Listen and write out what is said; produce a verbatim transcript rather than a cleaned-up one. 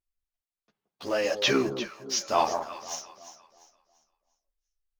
Player two starts.